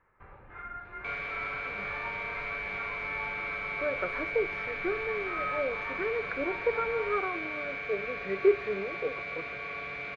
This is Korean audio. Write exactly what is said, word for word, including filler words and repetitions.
그러니까 사실 주변에 어 주변에 그렇게 사는 사람은 보기 되게 드문 것 같거든.